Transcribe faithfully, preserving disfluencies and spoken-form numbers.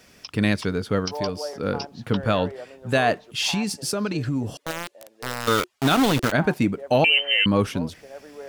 can answer this, whoever feels uh, compelled, that she's somebody who, not only her empathy, but all emotions